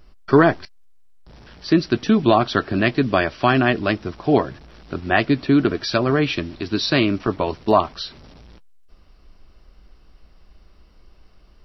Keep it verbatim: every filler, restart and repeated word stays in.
Correct. Since the two blocks are connected by a finite length of cord, the magnitude of acceleration is the same for both blocks.